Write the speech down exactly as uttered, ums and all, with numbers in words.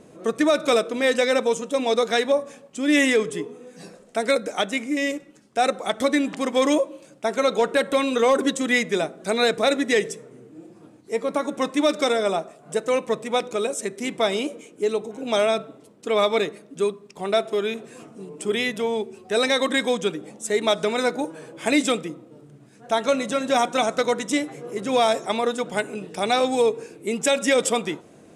प्रतिवाद कला तुम्हें ये जगह बसुच मद खाइब चोरी हो जाऊँगी आज की तार आठ दिन पूर्वर तांकर गोटे टन रड भी चोरी होता थाना एफआईआर भी दिखाई एक कथा को प्रतिवाद करागला जो प्रतिवाद कले से ये लोक को मारणास्त्र भाव में जो खंडा चोरी छुरी जो तेलंगा कोटरी कहते से मध्यम हाणी तांको निज निज हाथ हाथ कटी ये जो आमर जो थाना इंचार्ज अच्छा